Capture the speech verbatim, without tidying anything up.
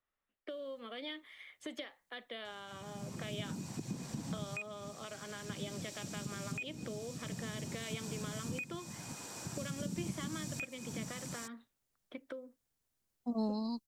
Tuh, makanya sejak ada kayak, eee, orang anak-anak yang Jakarta, Malang itu, harga-harga yang di Malang itu kurang lebih sama seperti yang di Jakarta, gitu. Oh.